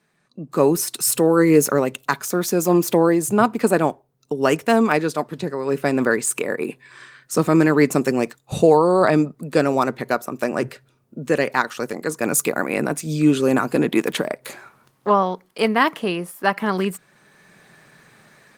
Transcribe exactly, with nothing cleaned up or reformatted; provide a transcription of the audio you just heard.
ghost stories or like exorcism stories, not because I don't like them, I just don't particularly find them very scary. So if I'm going to read something like horror, I'm going to want to pick up something like that I actually think is going to scare me, and that's usually not going to do the trick. Well, in that case, that kind of leads